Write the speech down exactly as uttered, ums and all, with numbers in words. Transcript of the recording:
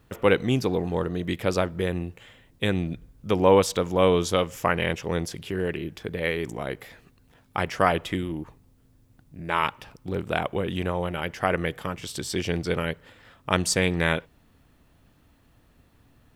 but it means a little more to me because I've been in the lowest of lows of financial insecurity today. Like, I try to not live that way, you know, and I try to make conscious decisions. And I, I'm saying that